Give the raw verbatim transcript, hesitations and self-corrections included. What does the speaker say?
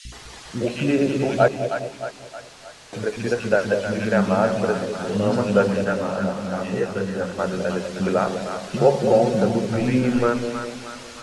Aqui, eu prefiro a cidade de Gramado, por exemplo. Eu amo a cidade de Gramado, a cidade de Gramado é similar. Gosto muito do clima,